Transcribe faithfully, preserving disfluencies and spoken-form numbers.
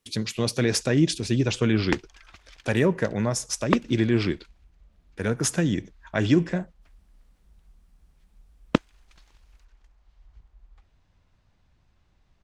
что на столе стоит, что сидит, а что лежит. Тарелка у нас стоит или лежит? Тарелка стоит. А вилка?